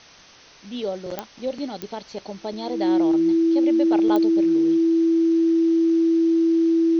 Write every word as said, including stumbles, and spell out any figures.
Dio allora gli ordinò di farsi accompagnare da Aronne, che avrebbe parlato per lui.